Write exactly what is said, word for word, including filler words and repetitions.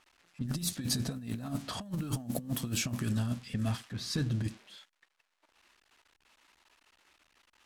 Il dispute cette année-là trente-deux rencontres de championnat et marque sept buts.